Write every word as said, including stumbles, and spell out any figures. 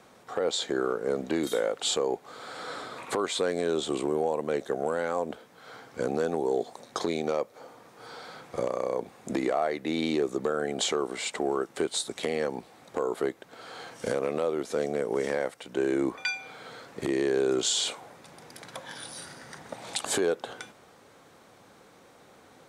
press here and do that. So first thing is, is we want to make them round, and then we'll clean up uh, the I D of the bearing surface to where it fits the cam perfect. And another thing that we have to do is fit